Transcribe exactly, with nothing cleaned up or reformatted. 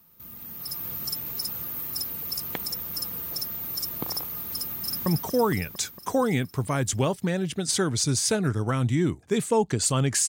From Corient. Corient provides wealth management services centered around you. They focus on extending